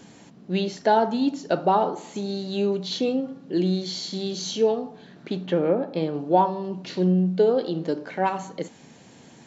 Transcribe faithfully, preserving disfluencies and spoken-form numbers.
We studied about Seah EU Chin, Lee Shih Shiong Peter, and Wang Chunde in the class assignment.